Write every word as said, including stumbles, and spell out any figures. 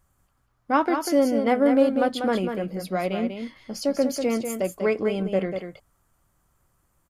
Robertson, Robertson never, never made much money from his writing, a circumstance that greatly embittered